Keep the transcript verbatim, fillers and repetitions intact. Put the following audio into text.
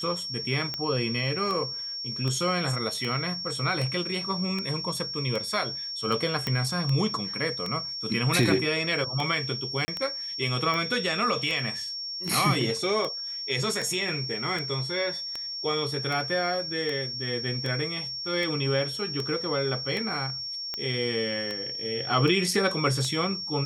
de tiempo, de dinero, incluso en las relaciones personales. Es que el riesgo es un, es un concepto universal, solo que en las finanzas es muy concreto, ¿no? Tú tienes una Sí, sí. cantidad de dinero en un momento en tu cuenta y en otro momento ya no lo tienes, ¿no? Y eso, eso se siente, ¿no? Entonces, cuando se trata de, de- de entrar en este universo, yo creo que vale la pena eh, eh, abrirse a la conversación con